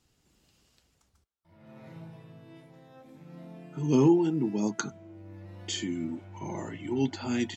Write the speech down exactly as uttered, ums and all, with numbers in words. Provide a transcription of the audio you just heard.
Hello and welcome to our Yuletide